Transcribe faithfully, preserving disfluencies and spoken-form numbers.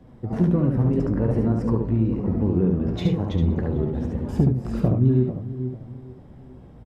Sunt o familie în care se nasc copii cu probleme. Ce facem în cazurile astea? Sunt familii